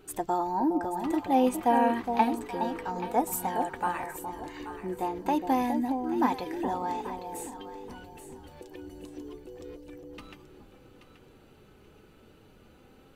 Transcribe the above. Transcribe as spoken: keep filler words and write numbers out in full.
First of all, go into Play Store and click on the search bar, and then type in Magic Fluids.